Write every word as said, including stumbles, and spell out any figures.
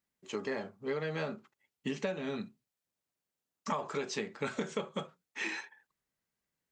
이쪽에. 왜 그러냐면 일단은 어 그렇지. 그래서